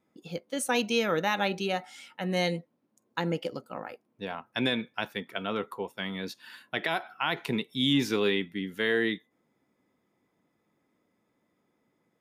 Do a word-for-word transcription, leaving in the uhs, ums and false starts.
hit this idea or that idea, and then I make it look all right. Yeah. And then I think another cool thing is like, I, I can easily be very